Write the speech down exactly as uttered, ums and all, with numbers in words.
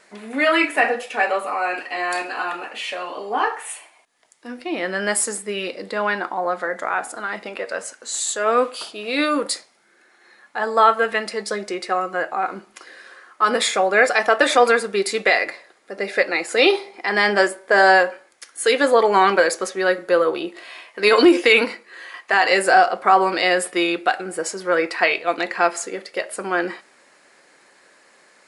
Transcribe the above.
Really excited to try those on and um, show Lux. Okay, and then this is the Doan Oliver dress, and I think it is so cute. I love the vintage like detail on the um on the shoulders. I thought the shoulders would be too big, but they fit nicely. And then the the sleeve is a little long, but it's supposed to be like billowy. And the only thing that is a, a problem is the buttons. This is really tight on the cuff, so you have to get someone